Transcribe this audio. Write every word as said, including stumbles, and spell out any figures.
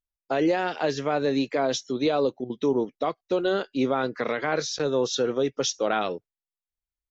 Allà es va dedicar a estudiar la cultura autòctona i va encarregar-se del servei pastoral.